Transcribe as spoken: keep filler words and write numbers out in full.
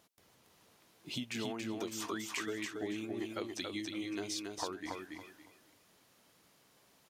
He joined, he joined the Free, the free Trade, Trade wing of the Unionist Party. Party.